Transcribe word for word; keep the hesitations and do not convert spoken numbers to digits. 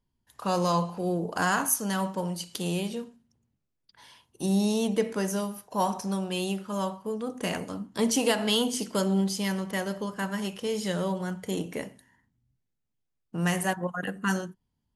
Coloco o aço, né, o pão de queijo e depois eu corto no meio e coloco Nutella. Antigamente, quando não tinha Nutella, eu colocava requeijão, manteiga. Mas agora, quando